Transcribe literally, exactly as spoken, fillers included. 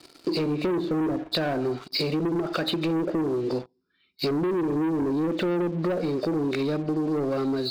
eriko ensonda ttaano eri mu makkati g'enkulungo. Ennimi eno yeetooloddwa enkulungo eya bbululu ow'amazzi.